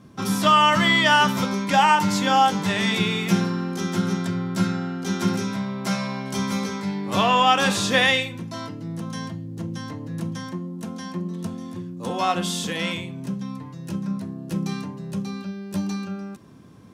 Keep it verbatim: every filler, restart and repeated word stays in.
I'm sorry I forgot your name. Oh, what a shame. Oh, what a shame.